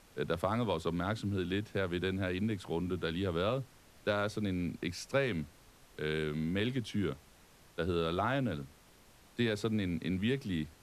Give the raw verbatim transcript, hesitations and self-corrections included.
der fanger vores opmærksomhed lidt her ved den her indeksrunde, der lige har været. Der er sådan en ekstrem øh, mælketyr, der hedder Lionel. Det er sådan en, en virkelig